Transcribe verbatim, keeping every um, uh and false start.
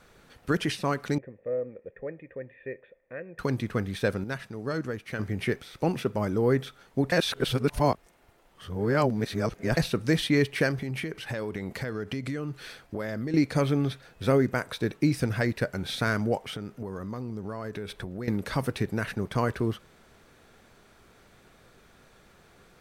British Cycling confirmed that the twenty twenty-six and twenty twenty-seven National Road Race Championships, sponsored by Lloyds, will test us at the far. So we all miss the rest of this year's championships held in Ceredigion, where Millie Cousins, Zoe Baxter, Ethan Hayter and Sam Watson were among the riders to win coveted national titles.